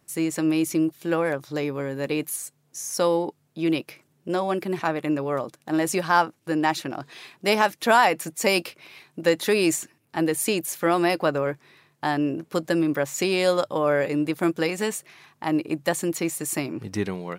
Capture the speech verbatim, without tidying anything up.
this amazing floral flavor that it's so unique. No one can have it in the world unless you have the national. They have tried to take the trees and the seeds from Ecuador and put them in Brazil or in different places, and it doesn't taste the same. It didn't work.